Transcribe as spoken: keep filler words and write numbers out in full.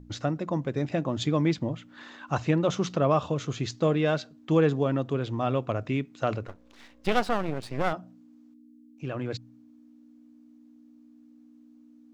constante competencia consigo mismos, haciendo sus trabajos, sus historias, tú eres bueno, tú eres malo, para ti, salta, tal. Llegas a la universidad y la universidad